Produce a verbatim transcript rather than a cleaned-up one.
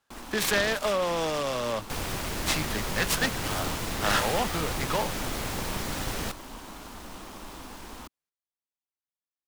Det sagde, åh... Tibet Patrick har, har overhørt i går.